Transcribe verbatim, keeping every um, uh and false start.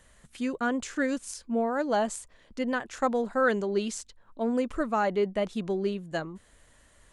Few untruths, more or less, did not trouble her in the least, only provided that he believed them.